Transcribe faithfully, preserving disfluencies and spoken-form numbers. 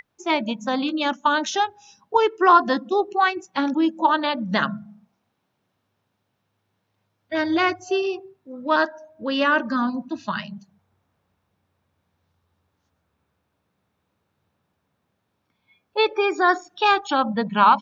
said it's a linear function, we plot the two points and we connect them. Then let's see what we are going to find. It is a sketch of the graph